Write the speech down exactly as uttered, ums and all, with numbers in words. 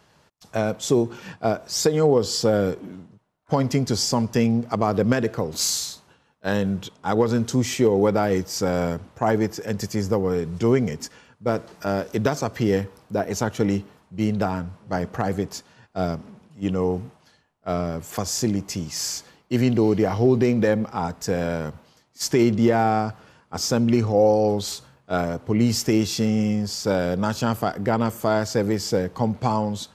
Uh, so uh, Senyo was uh, pointing to something about the medicals, and I wasn't too sure whether it's uh, private entities that were doing it, but uh, it does appear that it's actually being done by private, uh, you know, uh, facilities, even though they are holding them at uh, stadia, assembly halls, uh, police stations, uh, National Fi- Ghana Fire Service uh, compounds,